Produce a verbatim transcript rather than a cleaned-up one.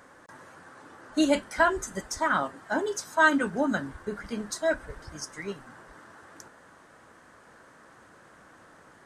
He had come to the town only to find a woman who could interpret his dream.